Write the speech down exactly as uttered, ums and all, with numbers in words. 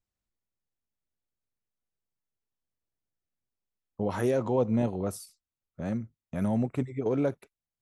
هو حقيقة جوه دماغه بس، فاهم؟ يعني هو ممكن يجي يقول لك